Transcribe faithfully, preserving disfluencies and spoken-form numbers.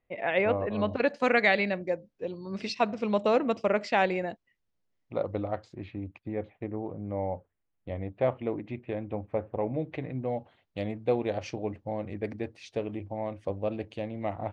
اه عياط اه المطار اتفرج علينا بجد، الم- مفيش حد في المطار ما اتفرجش علينا. لا بالعكس، اشي كثير حلو انه يعني بتعرف لو اجيتي عندهم فترة، وممكن انه يعني تدوري على شغل هون، اذا قدرت تشتغلي هون فتظلك يعني مع